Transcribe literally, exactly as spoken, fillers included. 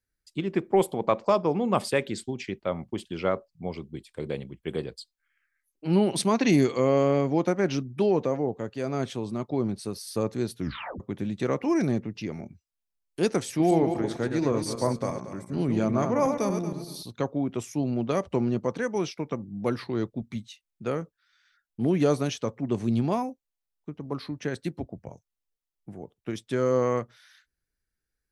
Или ты просто вот откладывал, ну, на всякий случай, там, пусть лежат, может быть, когда-нибудь пригодятся? Ну, смотри, э, вот опять же, до того, как я начал знакомиться с соответствующей какой-то литературой на эту тему, это все происходило спонтанно. То есть, ну, я набрал там какую-то сумму, да, потом мне потребовалось что-то большое купить, да. Ну, я, значит, оттуда вынимал какую-то большую часть и покупал. Вот, то есть... Э,